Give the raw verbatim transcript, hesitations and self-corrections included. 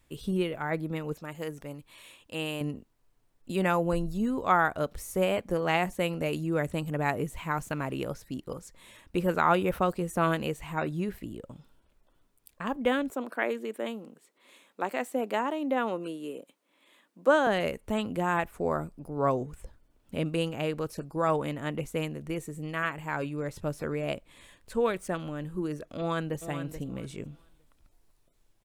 heated argument with my husband. And, you know, when you are upset, the last thing that you are thinking about is how somebody else feels, because all you're focused on is how you feel. I've done some crazy things. Like I said, God ain't done with me yet. But thank God for growth and being able to grow and understand that this is not how you are supposed to react towards someone who is on the same team as you.